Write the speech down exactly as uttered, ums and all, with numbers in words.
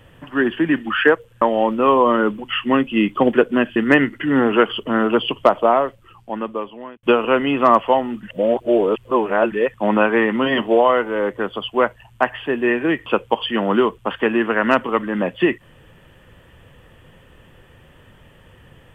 Gracie, les Bouchettes, on a un bout de chemin qui est complètement, c'est même plus un, un resurfaçage. On a besoin de remise en forme du bon au rallye. On aurait aimé voir euh, que ce soit accéléré, cette portion-là, parce qu'elle est vraiment problématique.